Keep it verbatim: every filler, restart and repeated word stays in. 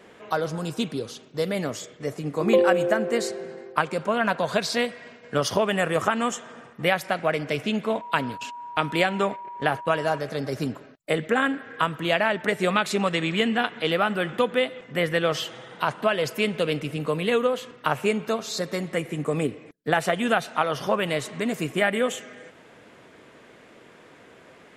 a los municipios de menos de cinco mil habitantes al que podrán acogerse los jóvenes riojanos de hasta cuarenta y cinco años, ampliando la actual edad de treinta y cinco. El plan ampliará el precio máximo de vivienda, elevando el tope desde los actuales ciento veinticinco mil euros a ciento setenta y cinco mil. Las ayudas a los jóvenes beneficiarios